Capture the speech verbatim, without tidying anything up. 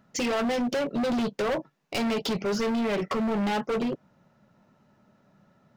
Sucesivamente militó en equipos de nivel como Napoli,